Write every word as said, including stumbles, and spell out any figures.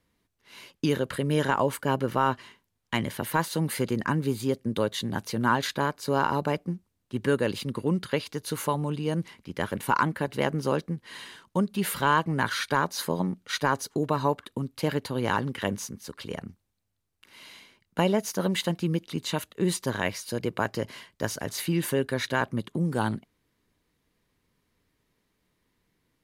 Ihre primäre Aufgabe war, eine Verfassung für den anvisierten deutschen Nationalstaat zu erarbeiten, die bürgerlichen Grundrechte zu formulieren, die darin verankert werden sollten, und die Fragen nach Staatsform, Staatsoberhaupt und territorialen Grenzen zu klären. Bei letzterem stand die Mitgliedschaft Österreichs zur Debatte, das als Vielvölkerstaat mit Ungarn